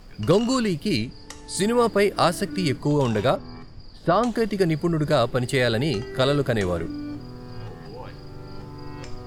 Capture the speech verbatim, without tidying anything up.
గంగూలీకి సినిమాపై ఆసక్తి ఎక్కువ ఉండగా సాంకేతిక నిపుణుడిగా పనిచేయాలని కలలు కనేవారు.